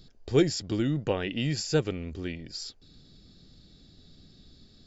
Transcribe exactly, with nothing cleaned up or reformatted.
Place blue by E seven, please.